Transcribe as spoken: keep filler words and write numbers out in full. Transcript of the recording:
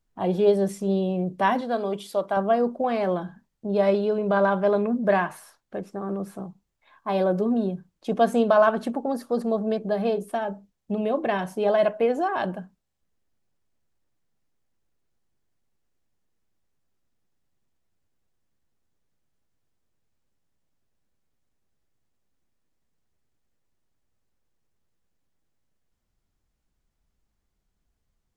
Às vezes, assim, tarde da noite só tava eu com ela. E aí eu embalava ela no braço, pra te dar uma noção. Aí ela dormia. Tipo assim, embalava tipo como se fosse o movimento da rede, sabe? No meu braço. E ela era pesada.